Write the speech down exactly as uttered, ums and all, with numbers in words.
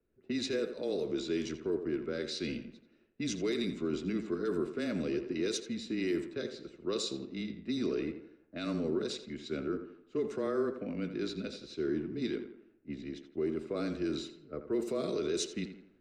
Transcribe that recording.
He's had all of his age-appropriate vaccines. He's waiting for his new forever family at the S P C A of Texas, Russell E. Dealey Animal Rescue Center, so a prior appointment is necessary to meet him. Easiest way to find his uh, profile at S P